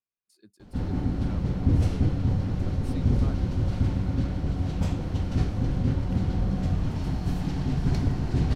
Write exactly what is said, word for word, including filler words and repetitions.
It's it's it's good, you know, but at the same time